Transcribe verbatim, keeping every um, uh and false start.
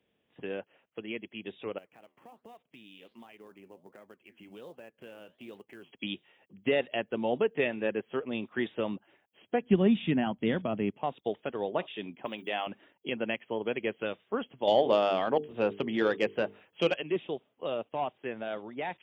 to, for the N D P to sort of kind of prop up the minority Liberal government, if you will. That uh, deal appears to be dead at the moment, and that has certainly increased some speculation out there about a possible federal election coming down in the next little bit. I guess, uh, first of all, uh, Arnold, uh, some of your, I guess, uh, sort of initial uh, thoughts and uh, reactions